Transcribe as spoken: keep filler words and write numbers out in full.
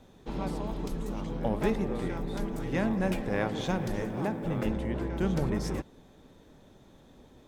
En vérité, rien n'altère jamais la plénitude de mon esprit.